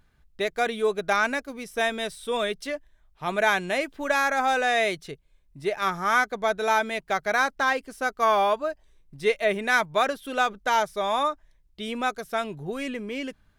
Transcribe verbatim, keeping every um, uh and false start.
तेकर योगदानक विषयमे सोचि हमरा नहि फुरा रहल अछि जे अहाँक बदलामे ककरा ताकि सकब जे एहिना बड़ सुलभतासँ टीमक सङ्ग घुलिमिल।